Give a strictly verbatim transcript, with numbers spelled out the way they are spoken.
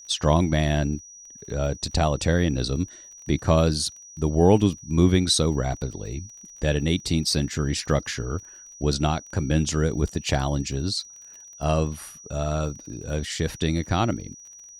strongman uh, totalitarianism, because the world was moving so rapidly that an eighteenth century structure was not commensurate with the challenges of uh, a shifting economy.